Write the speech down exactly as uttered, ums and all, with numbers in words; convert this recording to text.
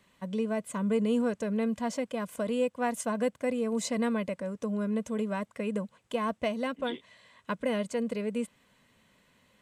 આગલી વાત સાંભળી નહીં હોય તો એમને એમ થશે કે આ ફરી એકવાર સ્વાગત કરીએ એવું શેના માટે કહ્યું, તો હું એમને થોડી વાત કહી દઉં કે આ પહેલાં પણ આપણે અર્ચન ત્રિવેદી